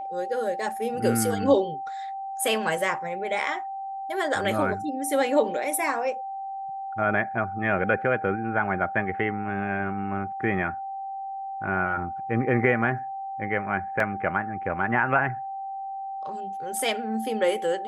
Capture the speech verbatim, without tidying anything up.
với cả, với cả phim kiểu siêu anh Ừm, hùng, xem ngoài rạp này mới đã. Nhưng mà dạo đúng này không rồi. có phim siêu anh hùng nữa hay sao ấy. Ờ, đấy, à, như ở cái đợt trước ấy, tớ ra ngoài rạp xem cái phim uh, cái gì nhỉ? À, End, Endgame ấy. Endgame, ơi, xem kiểu mãn kiểu mãn nhãn vậy. Ông xem phim đấy tớ